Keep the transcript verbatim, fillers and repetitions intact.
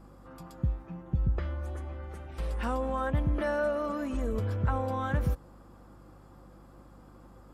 I wanna know you, I wanna